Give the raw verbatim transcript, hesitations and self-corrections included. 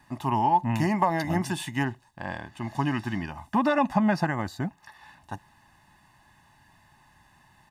않도록 음. 개인 방역에 음. 힘쓰시길 좀 권유를 드립니다. 또 다른 판매 사례가 있어요?